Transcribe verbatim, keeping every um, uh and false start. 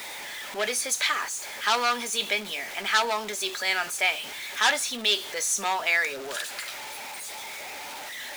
What is his past? How long has he been here? And how long does he plan on staying? How does he make this small area work?